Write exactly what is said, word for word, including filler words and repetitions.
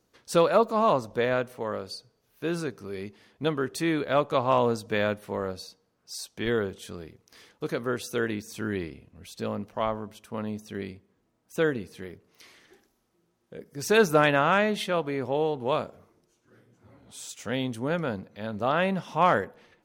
So alcohol is bad for us physically. Number two, alcohol is bad for us spiritually. Look at verse thirty-three. We're still in Proverbs twenty-three, thirty-three. It says, thine eyes shall behold what? Strange women, and thine heart